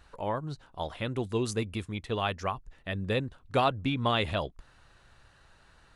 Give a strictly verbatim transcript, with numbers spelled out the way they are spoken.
arms, I'll handle those they give me till I drop, and then God be my help.